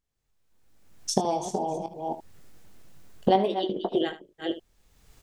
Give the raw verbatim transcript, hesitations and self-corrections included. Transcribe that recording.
ใช่ใช่แล้วในอีกอีกหลังนั้น